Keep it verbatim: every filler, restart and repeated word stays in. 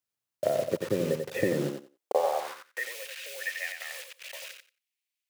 uh, between the two. Um, they were like four and a half hours apart.